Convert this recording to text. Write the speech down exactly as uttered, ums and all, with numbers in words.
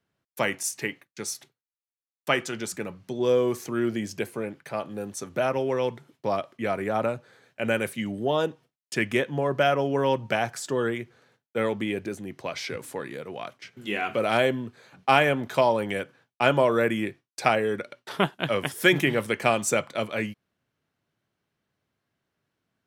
fights take just fights are just gonna blow through these different continents of Battle World, blah yada yada. And then if you want to get more Battle World backstory, there will be a Disney Plus show for you to watch. Yeah. But I'm I am calling it. I'm already tired of thinking of the concept of a